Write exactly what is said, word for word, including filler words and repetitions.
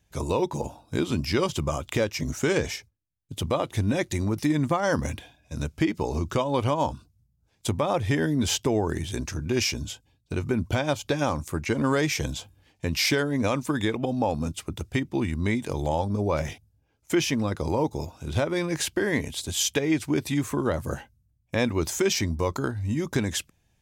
Kalocal isn't just about catching fish. It's about connecting with the environment and the people who call it home. It's about hearing the stories and traditions that have been passed down for generations and sharing unforgettable moments with the people you meet along the way. Fishing like a local is having an experience that stays with you forever. And with Fishing Booker, you can experience